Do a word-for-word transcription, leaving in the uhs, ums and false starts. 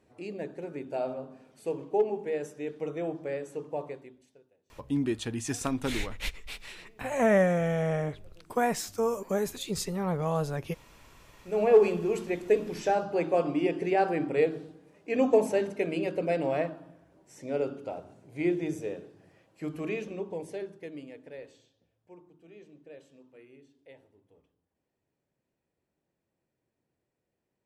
inacreditável sobre como o P S D perdeu o pé sobre qualquer tipo di strategia. Invece di sessantadue. Eh, questo, questo ci insegna una cosa che... Não é o Indústria que tem puxado pela economia, criado emprego? E no Conselho de Caminha também não é? Senhora deputada, vir dizer que o turismo no Conselho de Caminha cresce porque o turismo cresce no país é redutor.